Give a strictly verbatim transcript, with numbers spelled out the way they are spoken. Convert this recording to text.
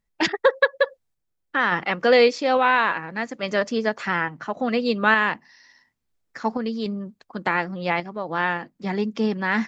ค่ะแอมก็เลยเชื่อว่าอ่าน่าจะเป็นเจ้าที่เจ้าทางเขาคงได้ยินว่าเขาคงได้ยินคุณตาคุณยายเขาบอกว่าอย่าเล่นเกมนะ